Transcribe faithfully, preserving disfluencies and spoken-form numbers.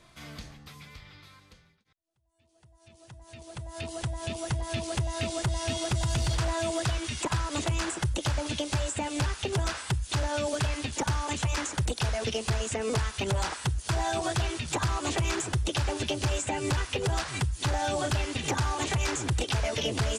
We can play some rock and roll. Hello again to all my friends. Together we can play some rock and roll. Hello again to all my friends. Together we can play